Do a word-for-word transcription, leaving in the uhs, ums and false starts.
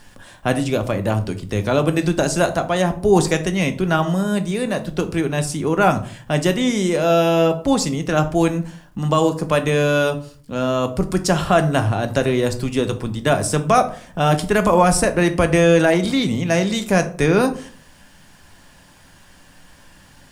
Ada juga faedah untuk kita. Kalau benda tu tak sedap, tak payah post katanya. Itu nama dia nak tutup periuk nasi orang. Ha, jadi uh, post ini telah pun membawa kepada uh, perpecahan lah antara yang setuju ataupun tidak. Sebab uh, kita dapat WhatsApp daripada Laili ni. Laili kata